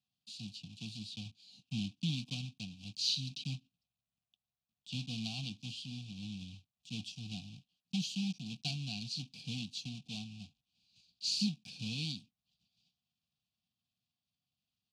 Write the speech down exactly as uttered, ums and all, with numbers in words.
事情，就是说你闭关本来七天，觉得哪里不舒服你就出来了。不舒服当然是可以出关了，是可以